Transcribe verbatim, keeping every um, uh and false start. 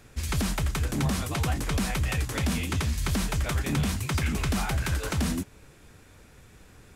The form of electromagnetic radiation discovered in nineteen sixty-five.